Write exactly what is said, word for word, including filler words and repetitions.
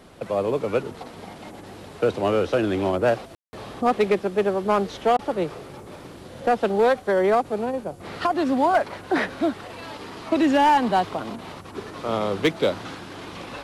By the look of it, it's the first time I've ever seen anything like that. I think it's a bit of a monstrosity. It doesn't work very often either. How does it work? Who designed that one? Uh, Victor.